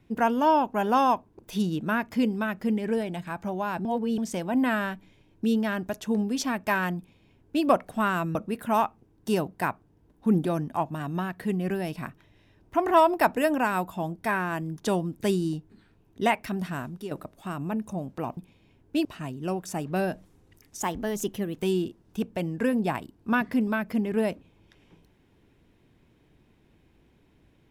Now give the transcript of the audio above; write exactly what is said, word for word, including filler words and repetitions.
ระลอกระลอกถี่มากขึ้นมากขึ้นเรื่อยๆนะคะเพราะว่ามีเสวนามีงานประชุมวิชาการมีบทความบทวิเคราะห์เกี่ยวกับหุ่นยนต์ออกมามากขึ้นเรื่อยๆค่ะพร้อมๆกับเรื่องราวของการโจมตีและคำถามเกี่ยวกับความมั่นคงปลอดมีภัยโลกไซเบอร์ไซเบอร์ซิเคียวริตี้ที่เป็นเรื่องใหญ่มากขึ้นมากขึ้นเรื่อย